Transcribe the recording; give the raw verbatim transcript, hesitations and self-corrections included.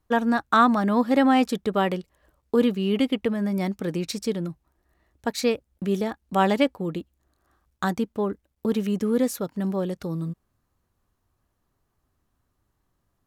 വളർന്ന ആ മനോഹരമായ ചുറ്റുപാടിൽ ഒരു വീട് കിട്ടുമെന്ന് ഞാൻ പ്രതീക്ഷിച്ചിരുന്നു, പക്ഷേ വില വളരെ കൂടി, അതിപ്പോൾ ഒരു വിദൂര സ്വപ്നം പോലെ തോന്നുന്നു.